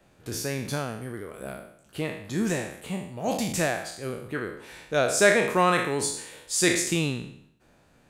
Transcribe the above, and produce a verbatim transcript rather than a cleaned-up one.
at the same time. Here we go. Uh, can't do that. Can't multitask. Oh, here we go. Uh, Second Chronicles sixteen.